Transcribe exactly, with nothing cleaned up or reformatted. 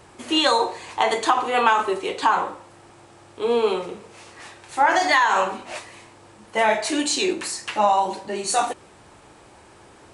Feel at the top of your mouth with your tongue. Mmm. Further down, there are two tubes called the esophagus.